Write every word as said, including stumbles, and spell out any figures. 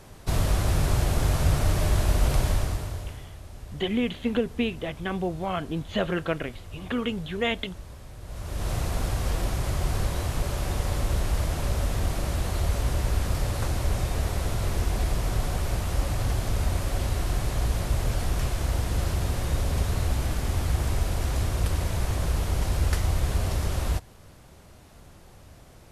The lead single peaked at number one in several countries, including United